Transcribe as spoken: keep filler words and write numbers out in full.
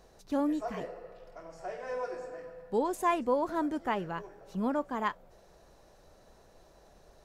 協議会、防災防犯部会は日頃から